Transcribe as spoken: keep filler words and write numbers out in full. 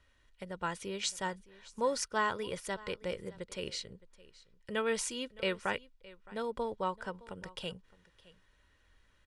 And the vizier's son most gladly accepted the invitation, and received a right noble welcome from the king.